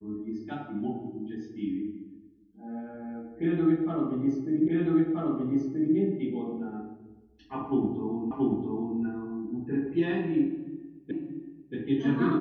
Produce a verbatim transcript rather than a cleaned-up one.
con degli scatti molto suggestivi. Eh, credo che farò degli esperimenti, credo che farò degli esperimenti con eh, appunto un, appunto un, un, un treppiedi perché già vedo